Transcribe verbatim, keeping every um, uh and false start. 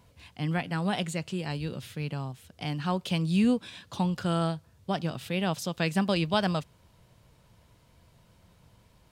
And right now, what exactly are you afraid of? And how can you conquer what you're afraid of? So for example, if what I'm afraid